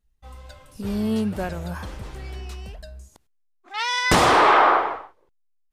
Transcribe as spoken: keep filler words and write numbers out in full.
いいんだろう。